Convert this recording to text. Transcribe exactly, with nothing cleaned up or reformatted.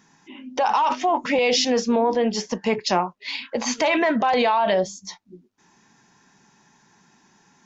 The artful creation is more than just a picture; it's a statement by the artist.